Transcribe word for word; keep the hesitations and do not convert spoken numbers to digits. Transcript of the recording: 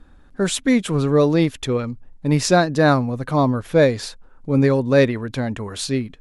Her speech was a relief to him, and he sat down with a calmer face when the old lady returned to her seat.